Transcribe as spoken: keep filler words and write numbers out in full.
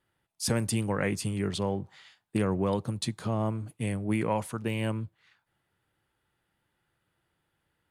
seventeen or eighteen years old, they are welcome to come, and we offer them